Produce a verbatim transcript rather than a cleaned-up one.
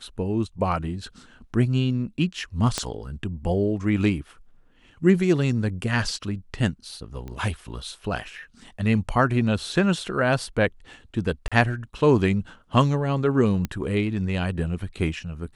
exposed bodies, bringing each muscle into bold relief, revealing the ghastly tints of the lifeless flesh, and imparting a sinister aspect to the tattered clothing hung around the room to aid in the identification of the